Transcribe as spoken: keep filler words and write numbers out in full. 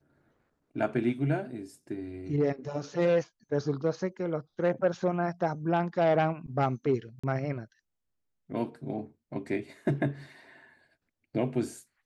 La película, Y este, entonces resultó ser que los tres personas estas blancas eran vampiros, imagínate. oh, oh, ok. No, pues